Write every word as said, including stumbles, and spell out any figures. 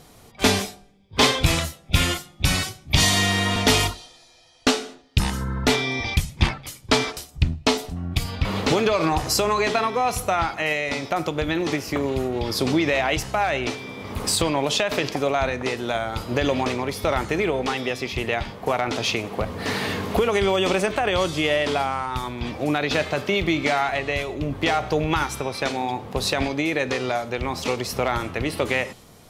Buongiorno, sono Gaetano Costa e intanto benvenuti su, su Guide iSpy. Sono lo chef e il titolare del, dell'omonimo ristorante di Roma in via Sicilia quarantacinque. Quello che vi voglio presentare oggi è la, una ricetta tipica ed è un piatto, un must possiamo, possiamo dire del, del nostro ristorante, visto che